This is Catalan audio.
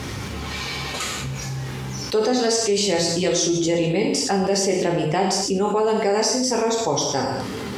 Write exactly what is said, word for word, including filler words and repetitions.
Totes les queixes i els suggeriments han de ser tramitats i no poden quedar sense resposta.